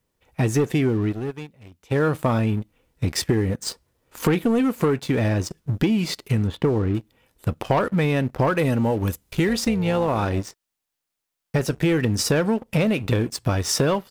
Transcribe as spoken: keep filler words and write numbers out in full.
as if he were reliving a terrifying experience. Frequently referred to as Beast in the story, the part man, part animal with piercing yellow eyes has appeared in several anecdotes by self